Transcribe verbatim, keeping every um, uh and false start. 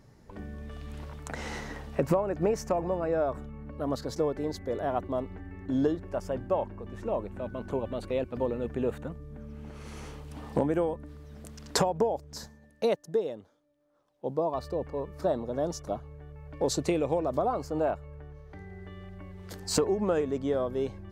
Ett vanligt misstag många gör när man ska slå ett inspel är att man lutar sig bakåt i slaget för att man tror att man ska hjälpa bollen upp i luften. Om vi då tar bort ett ben och bara står på främre vänstra och ser till att hålla balansen där, så omöjliggör vi